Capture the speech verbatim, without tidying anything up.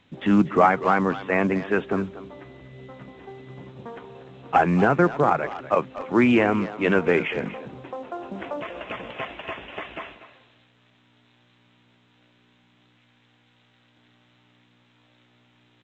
two dry primer sanding system. Another product of three M innovation.